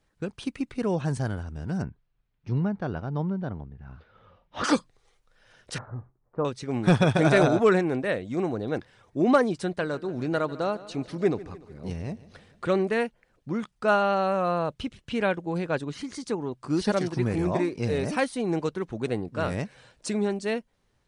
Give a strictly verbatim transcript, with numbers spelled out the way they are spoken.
그걸 피피피로 환산을 하면은 육만 달러가 넘는다는 겁니다. 자, 저 지금 굉장히 오버를 했는데 이유는 뭐냐면 오만 이천 달러도 우리나라보다 지금 두 배 높았고요. 예. 그런데 물가 피피피라고 해가지고 실질적으로 그 사람들이 국민들이 예. 살 수 있는 것들을 보게 되니까 예. 지금 현재